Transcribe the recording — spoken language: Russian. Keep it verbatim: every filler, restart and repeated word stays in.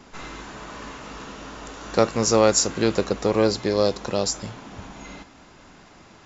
как называется блюдо которое сбивают красный